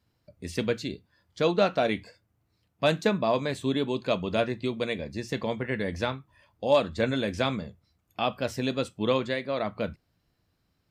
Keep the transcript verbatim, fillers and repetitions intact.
इससे बचिए। चौदह तारीख पंचम भाव में सूर्य बुध का बुधादित्य योग बनेगा, जिससे कॉम्पिटेटिव एग्जाम और जनरल एग्जाम में आपका सिलेबस पूरा हो जाएगा और आपका